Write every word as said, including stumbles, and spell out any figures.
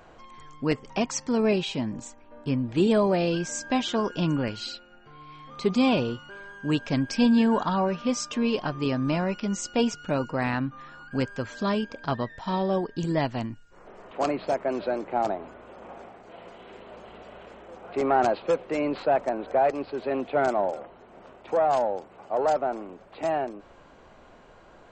with explorations in V O A Special English. Today, we continue our history of the American space program with the flight of Apollo eleven. twenty seconds and counting. T-minus fifteen seconds. Guidance is internal. twelve, eleven, ten...